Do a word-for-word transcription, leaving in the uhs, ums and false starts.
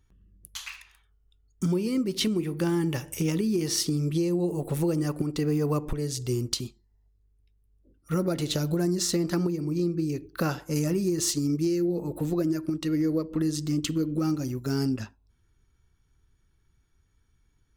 Muyimbi ki mu Uganda eyali yeesimbyewo okuvuganya ku ntebe y'obwa pulezidenti? Robert Kyagulanyi Ssentamu ye muyimbi yekka eyali yeesimbyewo okuvuganya ku ntebe y'obwa pulezidenti bw'eggwanga Uganda.